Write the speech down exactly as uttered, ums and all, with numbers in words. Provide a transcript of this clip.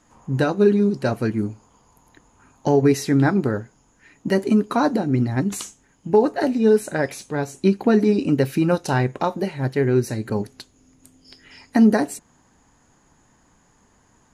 W W. Always remember that in codominance, both alleles are expressed equally in the phenotype of the heterozygote. And that's